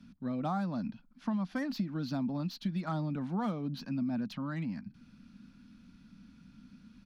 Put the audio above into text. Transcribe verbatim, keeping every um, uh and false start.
Rhode Island, from a fancied resemblance to the island of Rhodes in the Mediterranean.